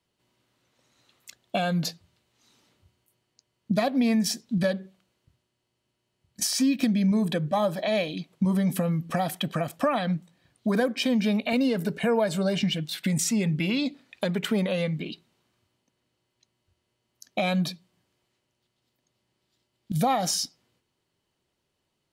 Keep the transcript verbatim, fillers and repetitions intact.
And that means that C can be moved above A, moving from pref to pref prime, without changing any of the pairwise relationships between C and B and between A and B. And thus,